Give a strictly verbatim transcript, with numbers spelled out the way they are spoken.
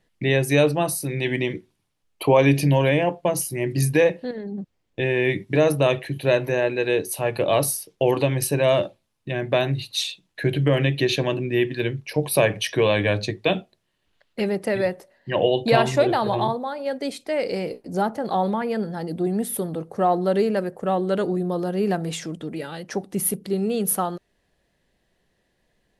Ne yazı yazmazsın, ne bileyim, tuvaletin oraya yapmazsın. Yani bizde Hmm. e, biraz daha kültürel değerlere saygı az. Orada mesela yani ben hiç kötü bir örnek yaşamadım diyebilirim. Çok sahip çıkıyorlar gerçekten. Evet, evet. Ya Old Ya Town'ları şöyle, ama falan. Almanya'da işte e, zaten Almanya'nın, hani duymuşsundur, kurallarıyla ve kurallara uymalarıyla meşhurdur yani. Çok disiplinli insanlar.